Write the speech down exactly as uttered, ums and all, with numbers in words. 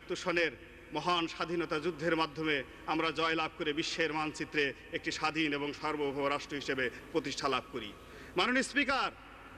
সনের মহান স্বাধীনতা যুদ্ধের মাধ্যমে আমরা জয়লাভ করে বিশ্বের মানচিত্রে একটি স্বাধীন এবং সার্বভৌম রাষ্ট্র হিসেবে প্রতিষ্ঠা লাভ করি। মাননীয় স্পিকার,